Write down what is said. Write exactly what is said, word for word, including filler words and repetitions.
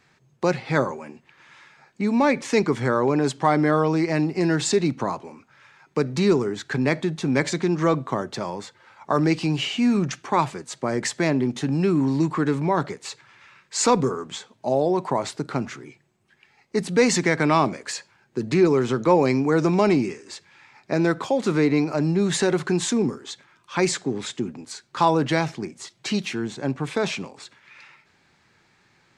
But heroin. You might think of heroin as primarily an inner-city problem, but dealers connected to Mexican drug cartels are making huge profits by expanding to new lucrative markets, suburbs all across the country. It's basic economics. The dealers are going where the money is, and they're cultivating a new set of consumers, high school students, college athletes, teachers, and professionals.